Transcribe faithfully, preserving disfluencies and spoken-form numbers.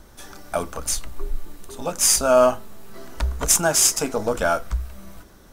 outputs. So let's uh, let's next take a look at